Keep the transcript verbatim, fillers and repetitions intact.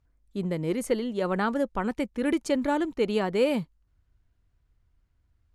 இந்த நெரிசலில் எவனாவது பணத்தை திருடிச் சென்றாலும் தெரியாதே